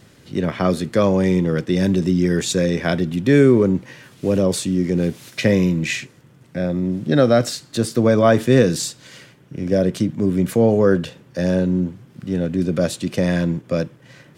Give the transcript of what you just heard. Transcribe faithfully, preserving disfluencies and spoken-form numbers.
you know, how's it going? Or at the end of the year, say, how did you do? And what else are you going to change? And, you know, that's just the way life is. You got to keep moving forward and, you know, do the best you can. But